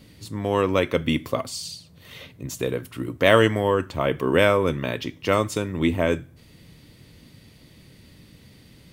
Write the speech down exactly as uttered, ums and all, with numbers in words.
is more like a B plus. Instead of Drew Barrymore, Ty Burrell, and Magic Johnson, we had